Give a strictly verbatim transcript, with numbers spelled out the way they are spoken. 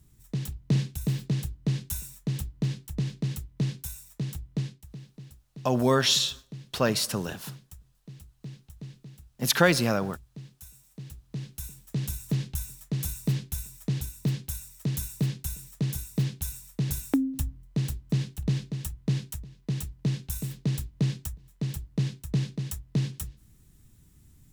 A worse place to live. It's crazy how that works.